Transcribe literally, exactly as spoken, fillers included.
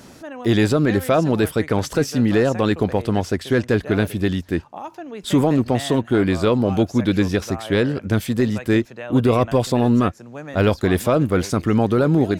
Et les hommes et les femmes ont des fréquences très similaires dans les comportements sexuels tels que l'infidélité. Souvent, nous pensons que les hommes ont beaucoup de désirs sexuels, d'infidélité ou de rapports sans lendemain, alors que les femmes veulent simplement de l'amour